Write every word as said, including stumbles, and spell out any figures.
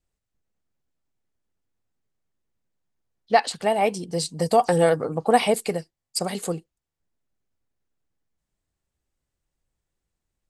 لا شكلها العادي ده ده طع... انا باكلها حاف كده. صباح الفل.